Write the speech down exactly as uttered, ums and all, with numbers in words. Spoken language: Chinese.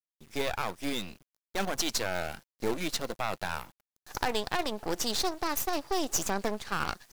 约奥运。央广记者刘玉秋的报道。二零二零国际盛大赛会即将登场，